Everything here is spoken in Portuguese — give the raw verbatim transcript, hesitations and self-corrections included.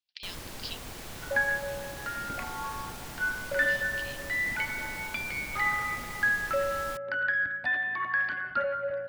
Espera um pouquinho.